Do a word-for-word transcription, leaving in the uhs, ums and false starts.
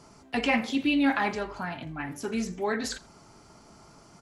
Again, keeping your ideal client in mind. So these board descriptions